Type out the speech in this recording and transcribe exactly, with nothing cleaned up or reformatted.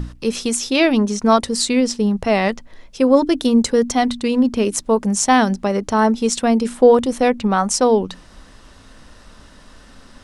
If his hearing is not too seriously impaired, he will begin to attempt to imitate spoken sounds by the time he is twenty-four to thirty months old.